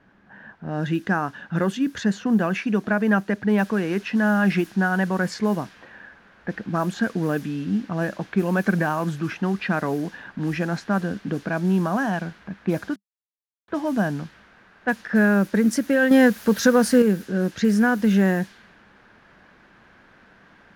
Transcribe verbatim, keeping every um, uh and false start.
Říká, hrozí přesun další dopravy na tepny, jako je Ječná, Žitná nebo Reslova. Tak vám se uleví, ale o kilometr dál vzdušnou čarou může nastat dopravní malér. Tak jak to toho ven? Tak principiálně potřeba si přiznat, že